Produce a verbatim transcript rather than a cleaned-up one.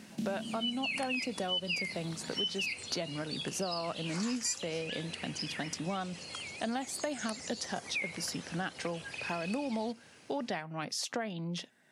But I'm not going to delve into things that were just generally bizarre in the news sphere in twenty twenty-one, unless they have a touch of the supernatural, paranormal, or downright strange.